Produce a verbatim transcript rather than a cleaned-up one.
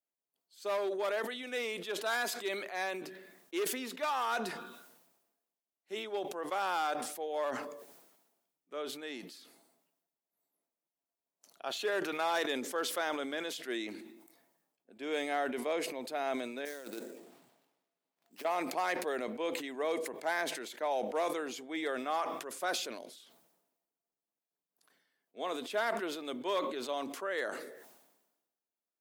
So whatever you need, just ask him, and if he's God, he will provide for those needs. I shared tonight in First Family Ministry, doing our devotional time in there, that John Piper, in a book he wrote for pastors called Brothers, We Are Not Professionals. One of the chapters in the book is on prayer.